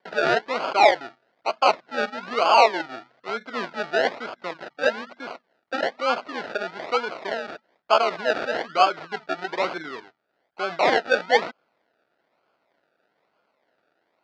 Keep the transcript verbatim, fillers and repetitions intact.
é alcançado a partir do diálogo entre os diversos campos políticos e a construção de soluções para as necessidades do povo brasileiro. Com base